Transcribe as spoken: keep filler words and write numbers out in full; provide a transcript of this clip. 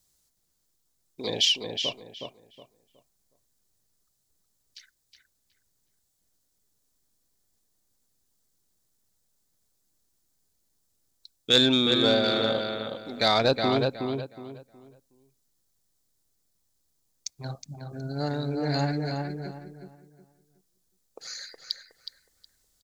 ماشي ماشي. صح صح صح. فيلم فيلم آه، آه، جعلتني. جعلتني.